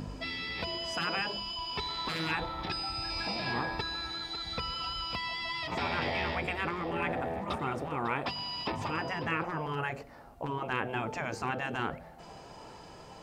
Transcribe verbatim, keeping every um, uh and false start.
Saran, telat, so uh, yeah, we can hit a harmonic at the fourth note as well, right? So I did that harmonic on that note too. So I did the